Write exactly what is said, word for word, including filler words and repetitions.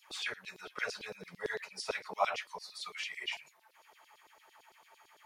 served as the president of the American Psychological Association.